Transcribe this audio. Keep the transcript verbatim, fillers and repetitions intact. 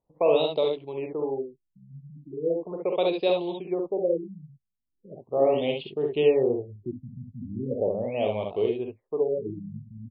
falando, tal, de bonito, começou a aparecer anúncio de ortodontia. Provavelmente porque né, alguma coisa.